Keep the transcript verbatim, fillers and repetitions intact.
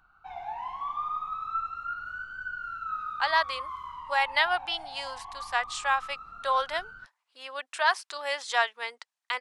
Aladdin, who had never been used to such traffic, told him he would trust to his judgment and